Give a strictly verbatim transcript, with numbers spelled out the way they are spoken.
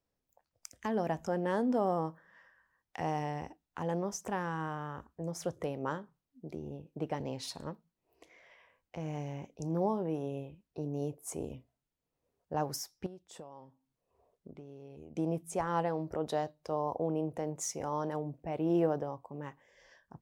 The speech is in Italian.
Allora, tornando, ehm, alla nostra al nostro tema di di Ganesha, ehm, i nuovi inizi, l'auspicio di di iniziare un progetto, un'intenzione, un periodo come